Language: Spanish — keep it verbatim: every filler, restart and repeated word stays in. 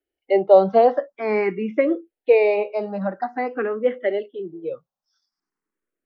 Entonces, eh, dicen que el mejor café de Colombia está en el Quindío.